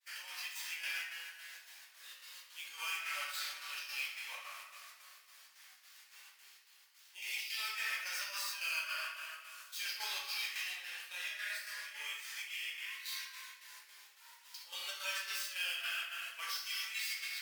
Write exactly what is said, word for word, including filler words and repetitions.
и говорит нам всему нужны дела. Мне еще человек оказался тяжелым жизненным обстоятельством его интеллигенции. Он находился почти в близости